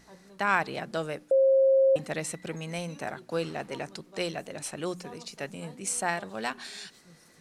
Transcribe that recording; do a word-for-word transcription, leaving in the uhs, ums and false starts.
Area dove l'interesse preminente era quella della tutela della salute dei cittadini di Servola,